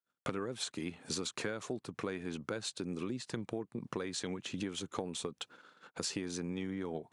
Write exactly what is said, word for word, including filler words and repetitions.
Paderewski is as careful to play his best in the least important place in which he gives a concert as he is in New York.